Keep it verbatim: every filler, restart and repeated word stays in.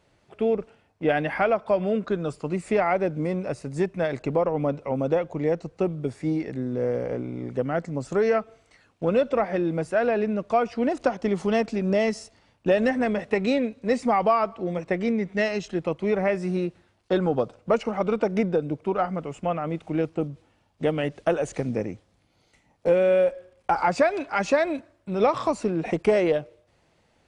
دكتور يعني حلقة ممكن نستضيف فيها عدد من أساتذتنا الكبار عمداء كليات الطب في الجامعات المصرية، ونطرح المسألة للنقاش ونفتح تليفونات للناس، لأن احنا محتاجين نسمع بعض ومحتاجين نتناقش لتطوير هذه المبادرة. بشكر حضرتك جدا دكتور أحمد عثمان عميد كلية الطب جامعة الإسكندرية. أه عشان عشان نلخص الحكاية،